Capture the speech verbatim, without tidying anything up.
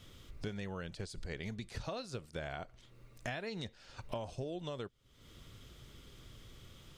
than they were anticipating. And because of that, adding a whole nother